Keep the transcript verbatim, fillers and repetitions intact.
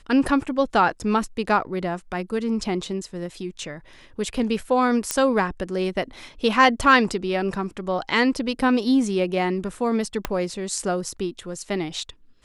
Uncomfortable thoughts must be got rid of by good intentions for the future, which can be formed so rapidly that he had time to be uncomfortable and to become easy again before Mister Poyser's slow speech was finished.